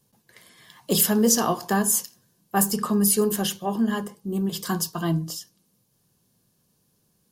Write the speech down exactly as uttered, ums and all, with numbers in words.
Ich vermisse auch das, was die Kommission versprochen hat, nämlich Transparenz.